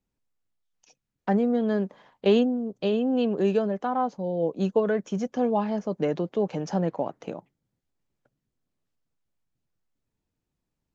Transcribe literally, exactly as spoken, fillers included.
아니면은 A님 A님 의견을 따라서 이거를 디지털화해서 내도 또 괜찮을 것 같아요.